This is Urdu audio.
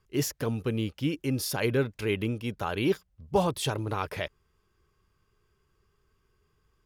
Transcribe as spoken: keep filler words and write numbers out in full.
اس کمپنی کی انسائیڈر ٹریڈنگ کی تاریخ بہت شرمناک ہے۔